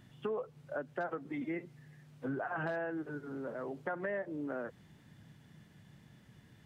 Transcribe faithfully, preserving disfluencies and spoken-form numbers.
سوء التربية الأهل وكمان